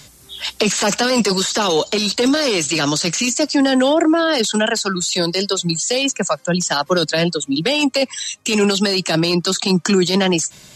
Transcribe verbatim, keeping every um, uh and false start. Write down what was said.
Exactamente, Gustavo. El tema es, digamos, existe aquí una norma, es una resolución del dos mil seis que fue actualizada por otra del dos mil veinte, tiene unos medicamentos que incluyen anestesia